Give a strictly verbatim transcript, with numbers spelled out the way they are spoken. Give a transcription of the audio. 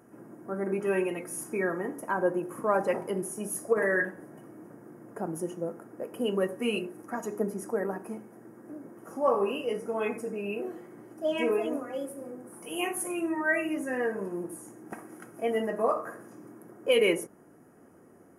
We're going to be doing an experiment out of the Project M C Squared composition book that came with the Project M C Squared lab kit. Chloe is going to be dancing doing raisins. Dancing raisins. And in the book, it is